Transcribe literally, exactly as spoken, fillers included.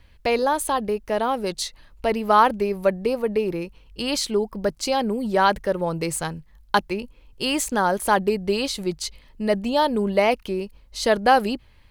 ਪਹਿਲਾਂ ਸਾਡੇ ਘਰਾਂ ਵਿੱਚ ਪਰਿਵਾਰ ਦੇ ਵੱਡੇ ਵਡੇਰੇ ਇਹ ਸ਼ਲੋਕ ਬੱਚਿਆਂ ਨੂੰ ਯਾਦ ਕਰਵਾਉਂਦੇ ਸਨ ਅਤੇ ਇਸ ਨਾਲ ਸਾਡੇ ਦੇਸ਼ ਵਿੱਚ ਨਦੀਆਂ ਨੂੰ ਲੈ ਕੇ ਸ਼ਰਧਾ ਵੀ